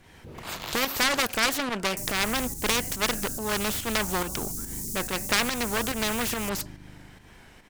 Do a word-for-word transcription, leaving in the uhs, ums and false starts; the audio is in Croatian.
To kada kažemo da je kamen pretvrd u odnosu na vodu. Dakle, kamen i vodu ne možemo